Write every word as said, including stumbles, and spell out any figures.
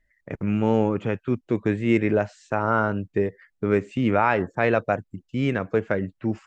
è mo- cioè, tutto così rilassante, dove sì, vai, fai la partitina, poi fai il tuffo